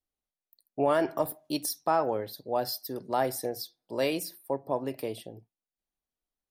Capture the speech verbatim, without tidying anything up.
One of its powers was to license plays for publication.